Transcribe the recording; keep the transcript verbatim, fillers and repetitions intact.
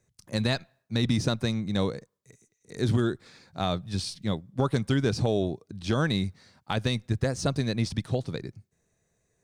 And that may be something, you know, as we're uh, just, you know, working through this whole journey, I think that that's something that needs to be cultivated.